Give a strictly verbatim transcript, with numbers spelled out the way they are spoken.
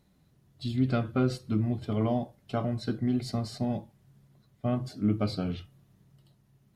dix-huit impasse de Montferland, quarante-sept mille cinq cent vingt Le Passage